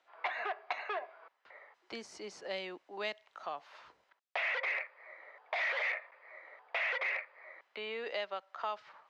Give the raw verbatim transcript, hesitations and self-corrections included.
This is a wet cough. Do you ever cough